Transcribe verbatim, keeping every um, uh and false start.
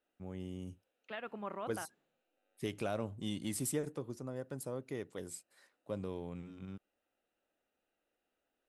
muy, Claro, como rota. pues sí, claro. Y, y sí es cierto, justo no había pensado que pues cuando un